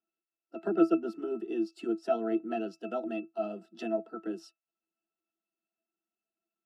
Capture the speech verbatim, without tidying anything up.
The purpose of this move is to accelerate Meta's development of general-purpose